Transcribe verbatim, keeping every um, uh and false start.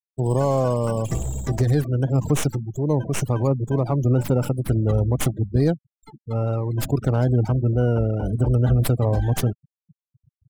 وراه جهزنا ان احنا نخش في البطوله ونخش في اجواء البطوله. الحمد لله الفرقه خدت الماتش بجديه والسكور كان عالي والحمد لله قدرنا ان احنا نسيطر على الماتش.